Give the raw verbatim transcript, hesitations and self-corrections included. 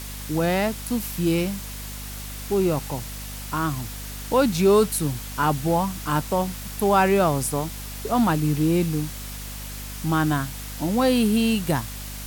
wee tụfie ụyọkọ ahụ. O ji otu abụọ atọ tụgharịa ọzọ. Ọ maliri elu mana o nweghị ihe ị ga